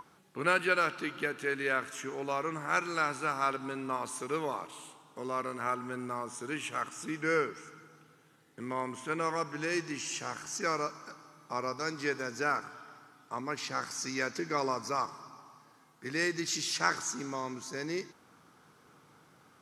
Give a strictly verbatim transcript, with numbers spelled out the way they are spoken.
Buna görə diqqət eləyək ki, onların hər ləhzə həlmin nasırı var. Onların həlmin nasırı şəxsidir. İmam Hüseyin ağa biləydi, şəxsi ara, aradan gedəcək, amma şəxsiyyəti qalacaq. Biləydi ki, şəxs İmam Hüseyini